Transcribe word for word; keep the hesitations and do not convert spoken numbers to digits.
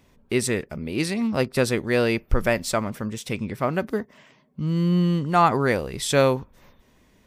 is it amazing? Like, does it really prevent someone from just taking your phone number? Mm, not really. So